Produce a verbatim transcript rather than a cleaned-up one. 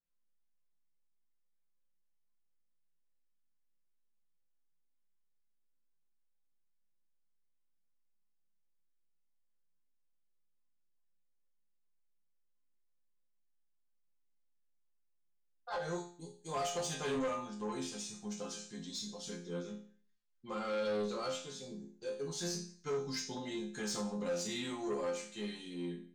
Cara, eu, eu acho que eu aceitaria morar nos dois, se as circunstâncias pedissem, com certeza. Mas eu acho que assim, eu não sei se pelo costume cresceu no Brasil, eu acho que